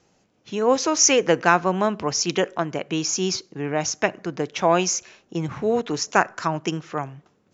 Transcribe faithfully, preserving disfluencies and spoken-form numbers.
He also said the government proceeded on that basis with respect to the choice in who to start counting from